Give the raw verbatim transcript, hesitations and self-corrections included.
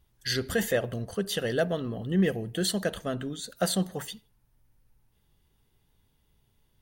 Je préfère donc retirer l'amendement numéro deux cent quatre-vingt-douze à son profit.